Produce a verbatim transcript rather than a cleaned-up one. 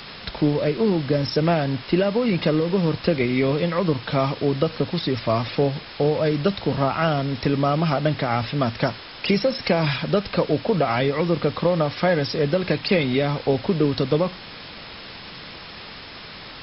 ku ay u hoggaansamaan tilaabooyinka looga hortagayo in cudurka uu dadka ku sii faafo oo ay dadku raacaan tilmaamaha dhanka caafimaadka. kiisaska dadka uu ku dhacay cudurka coronavirus ee dalka Kenya oo ku dhow toddoba